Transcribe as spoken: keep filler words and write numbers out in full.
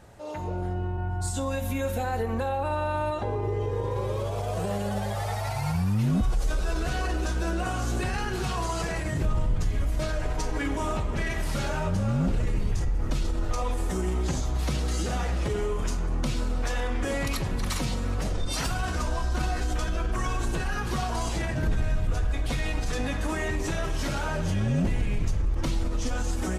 So if you've had enough,